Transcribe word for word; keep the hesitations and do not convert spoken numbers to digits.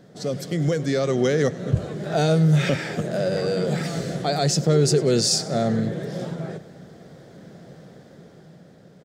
Something went the other way? Or? Um, uh, I, I suppose it was... Um,